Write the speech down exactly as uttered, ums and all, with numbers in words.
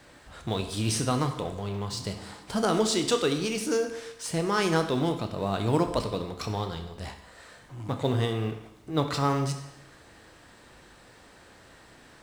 もうイギリスだなと思いまして、ただもしちょっとイギリス狭いなと思う方はヨーロッパとかでも構わないので、まあ、この辺の感じ